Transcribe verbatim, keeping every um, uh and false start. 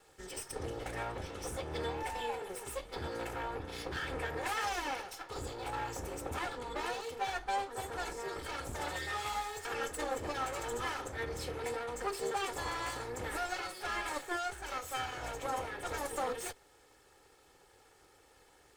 Just to be around, sitting on clean, sitting on the ground. I ain't got no troubles in your eyes, this time on me. I'm still a girl, I'm sure you know what you like. I'm so